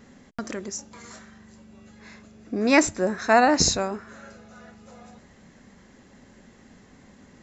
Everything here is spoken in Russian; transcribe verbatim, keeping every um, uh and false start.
место хорошо